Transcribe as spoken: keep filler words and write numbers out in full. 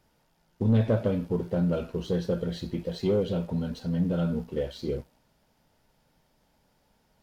Una etapa important del procés de precipitació és el començament de la nucleació.